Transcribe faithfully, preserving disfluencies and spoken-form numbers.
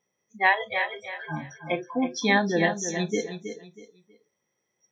Elle contient de l'acide